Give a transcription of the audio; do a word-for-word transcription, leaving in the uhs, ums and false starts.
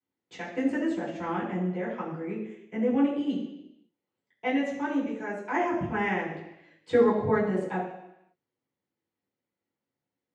checked into this restaurant and they're hungry and they want to eat. And it's funny because I have planned to record this episode